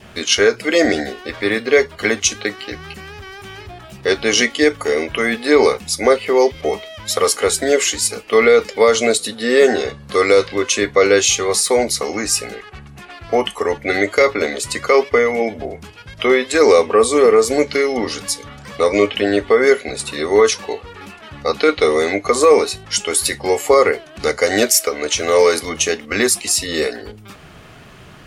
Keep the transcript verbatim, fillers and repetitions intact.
ветшая от времени и передряг клетчатой кепки. Этой же кепкой он то и дело смахивал пот с раскрасневшейся то ли от важности деяния, то ли от лучей палящего солнца лысины. Пот крупными каплями стекал по его лбу, то и дело образуя размытые лужицы на внутренней поверхности его очков. От этого ему казалось, что стекло фары наконец-то начинало излучать блеск и сияние.